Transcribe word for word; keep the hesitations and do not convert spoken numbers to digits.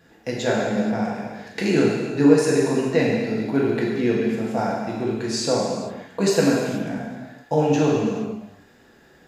È già la mia paga, che io devo essere contento di quello che Dio mi fa fare, di quello che sono. Questa mattina ho un giorno